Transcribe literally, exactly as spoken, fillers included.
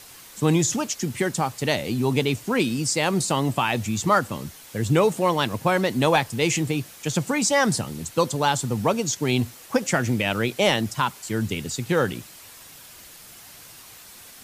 So when you switch to Pure Talk today, you'll get a free Samsung five G smartphone. There's no four-line requirement, no activation fee, just a free Samsung that's built to last with a rugged screen, quick charging battery, and top-tier data security.